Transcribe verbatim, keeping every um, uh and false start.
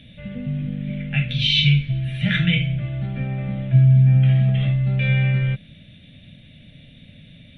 À guichet fermé.